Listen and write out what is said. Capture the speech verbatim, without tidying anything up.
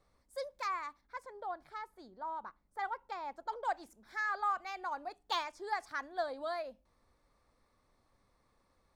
ซึ่งแกถ้าฉันโดนแค่สี่รอบอะแสดงว่าแกจะต้องโดนอีกสิบห้ารอบแน่นอนเว้ยแกเชื่อฉันเลยเว้ย